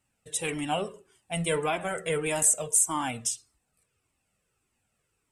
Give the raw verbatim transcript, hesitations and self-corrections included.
the terminal and the arrival areas outside.